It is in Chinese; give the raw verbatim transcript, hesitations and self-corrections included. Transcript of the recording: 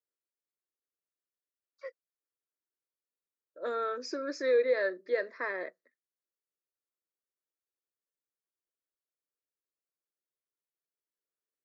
嗯，是不是有点变态？